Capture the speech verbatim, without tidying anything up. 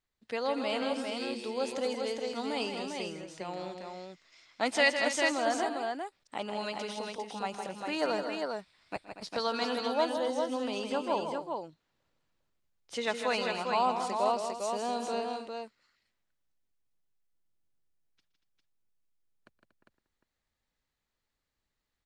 Pelo menos de duas, três vezes no mês, assim. Então, antes eu ia toda semana, aí no momento eu estou um pouco mais tranquila, mas pelo menos duas vezes no mês eu vou. Você já foi em uma roda? Você gosta de samba?